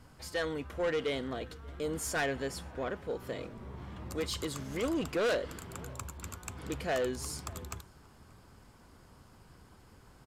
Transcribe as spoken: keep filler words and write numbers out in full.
accidentally poured it in, like, inside of this water pool thing, which is really good, because